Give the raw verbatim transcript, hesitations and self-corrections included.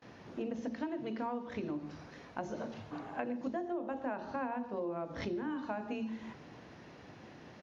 היא מסקרנת מכמה בחינות. אז הנקודת המבט האחת, או הבחינה האחת היא,